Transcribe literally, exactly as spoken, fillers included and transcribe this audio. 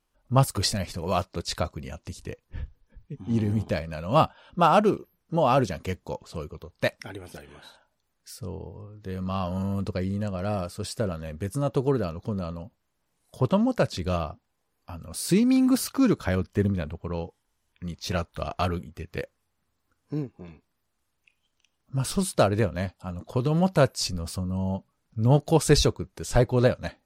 マスクしてない人がわっと近くにやってきているみたいなのは、まあある、もうあるじゃん、結構そういうことって。ありますあります。そう。で、まあ、うーんとか言いながら、そしたらね、別なところであの、今度あの、子供たちが、あの、スイミングスクール通ってるみたいなところにちらっと歩いてて。うんうん。まあ、そうするとあれだよね。あの、子供たちのその、濃厚接触って最高だよね。